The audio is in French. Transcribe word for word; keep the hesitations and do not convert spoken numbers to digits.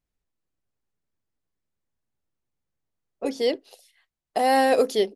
Ok. Euh, ok.